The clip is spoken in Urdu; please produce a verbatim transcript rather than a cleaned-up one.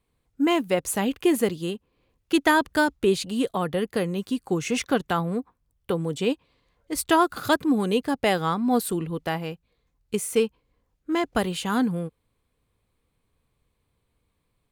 میں ویب سائٹ کے ذریعے کتاب کا پیشگی آرڈر کرنے کی کوشش کرتا ہوں تو مجھے اسٹاک ختم ہونے کا پیغام موصول ہوتا ہے۔ اس سے میں پریشان ہوں۔